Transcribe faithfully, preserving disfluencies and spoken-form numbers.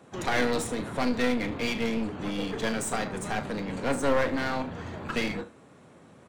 tirelessly funding and aiding the genocide that's happening in Gaza right now. They